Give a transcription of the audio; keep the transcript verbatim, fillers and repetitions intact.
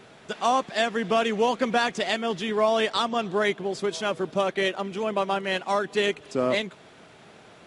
Up, everybody. Welcome back to M L G Raleigh. I'm Unbreakable, switching out for Puckett. I'm joined by my man Arctic and